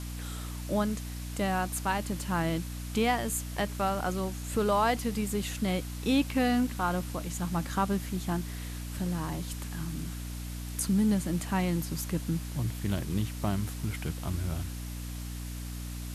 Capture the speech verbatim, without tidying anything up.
Und der zweite Teil, der ist etwas, also für Leute, die sich schnell ekeln, gerade vor, ich sag mal, Krabbelfiechern, vielleicht ähm, zumindest in Teilen zu skippen. Und vielleicht nicht beim Frühstück anhören.